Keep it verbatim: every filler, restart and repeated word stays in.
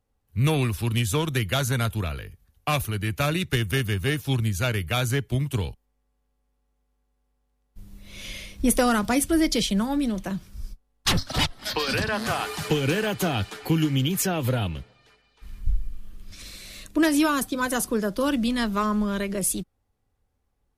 Noul furnizor de gaze naturale. Află detalii pe w w w punct furnizaregaze punct r o. Este ora paisprezece și nouă minute. Părerea ta, părerea ta cu Luminița Avram. Bună ziua, stimați ascultători, bine v-am regăsit.